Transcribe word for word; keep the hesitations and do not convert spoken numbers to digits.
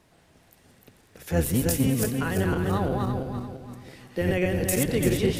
versieht sie mit einem Raum, denn er erzählt die Geschichte